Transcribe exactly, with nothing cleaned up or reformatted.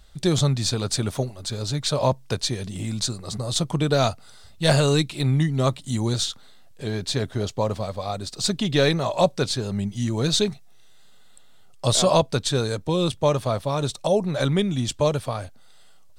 Det er jo sådan, de sælger telefoner til os, ikke? Så opdaterer de hele tiden og sådan noget. Og så kunne det der... Jeg havde ikke en ny nok iOS øh, til at køre Spotify for Artist. Og så gik jeg ind og opdaterede min iOS, ikke? Og så ja. opdaterede jeg både Spotify for Artist og den almindelige Spotify.